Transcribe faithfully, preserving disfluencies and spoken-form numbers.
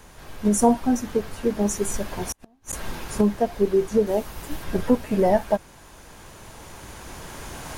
Les emprunts effectués dans ces circonstances sont appelés directs ou populaires par extension.